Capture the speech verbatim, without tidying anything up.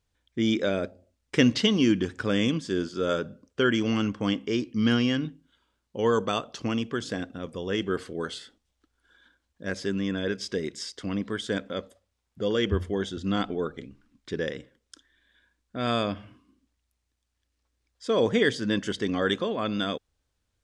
The uh, continued claims is uh, thirty-one point eight million, or about twenty percent of the labor force. That's in the United States. twenty percent of the labor force is not working today. Uh, so here's an interesting article on uh,